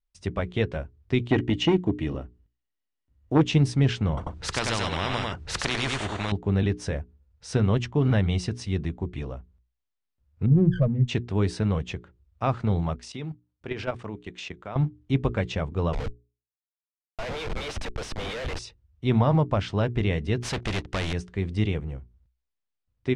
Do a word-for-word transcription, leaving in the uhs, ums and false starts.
Пакета, ты кирпичей купила? Очень смешно, сказала мама, скривив ухмылку на лице. Сыночку на месяц еды купила. Ну и хомячит твой сыночек, ахнул Максим, прижав руки к щекам и покачав головой. Они вместе посмеялись, и мама пошла переодеться перед поездкой в деревню.